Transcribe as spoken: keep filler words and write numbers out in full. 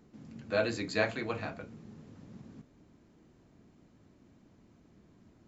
That is exactly what happened.